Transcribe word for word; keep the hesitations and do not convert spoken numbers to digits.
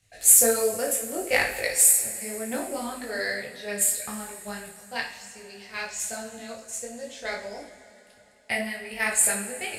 So let's look at this. Okay, we're no longer just on one clef. See, we have some notes in the treble, and then we have some in the bass.